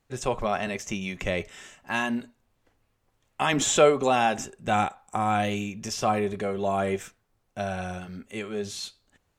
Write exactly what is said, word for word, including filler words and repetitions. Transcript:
to talk about N X T U K, and I'm so glad that I decided to go live. Um, it was